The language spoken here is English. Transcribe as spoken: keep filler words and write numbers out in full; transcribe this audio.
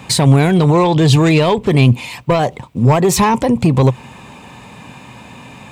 somewhere and the world is reopening. But what has happened? People